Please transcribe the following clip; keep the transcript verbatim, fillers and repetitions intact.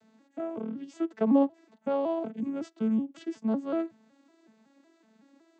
výsledkama investorů při snaze